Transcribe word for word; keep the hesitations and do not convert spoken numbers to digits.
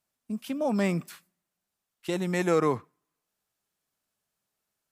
Em que momento que ele melhorou?